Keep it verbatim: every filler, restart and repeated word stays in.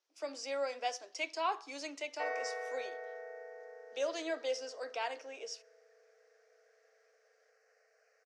from zero investment. TikTok, using TikTok is free. Building your business organically is free.